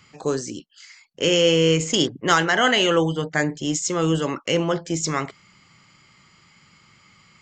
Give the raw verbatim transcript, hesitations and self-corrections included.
così. E sì, no, il marrone io lo uso tantissimo, io uso e moltissimo anche